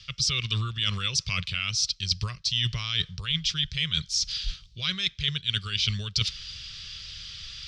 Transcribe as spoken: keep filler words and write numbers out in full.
Episode of the Ruby on Rails podcast is brought to you by Braintree Payments. Why make payment integration more difficult?